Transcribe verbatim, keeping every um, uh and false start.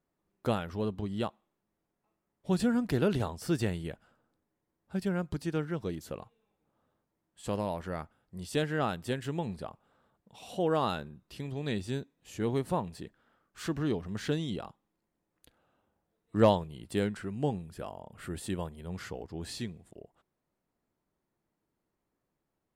跟俺说的不一样。我竟然给了两次建议，还竟然不记得任何一次了。小岛老师，你先是让俺坚持梦想，后让俺听从内心，学会放弃，是不是有什么深意啊？让你坚持梦想，是希望你能守住幸福。